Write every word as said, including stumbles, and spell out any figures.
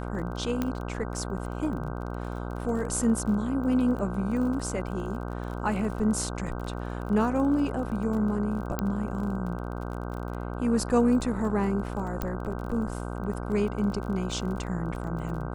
her jade tricks with him. For since my winning of you, said he, I have been stripped, not only of your money, but my own. He was going to harangue farther, but Booth, with great indignation, turned from him.